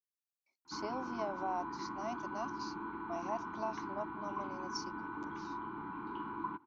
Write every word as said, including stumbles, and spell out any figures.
Sylvia waard tusken nein en nachts mei hertklachten opnommen yn it sikehûs.